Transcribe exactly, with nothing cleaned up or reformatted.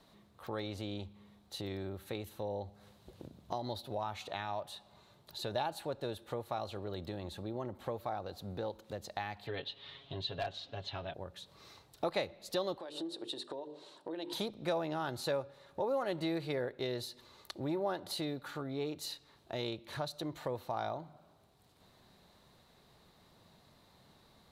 crazy to faithful, almost washed out. So that's what those profiles are really doing. So we want a profile that's built, that's accurate, and so that's that's how that works. Okay, still no questions, which is cool. We're going to keep going on. So what we want to do here is we want to create a custom profile.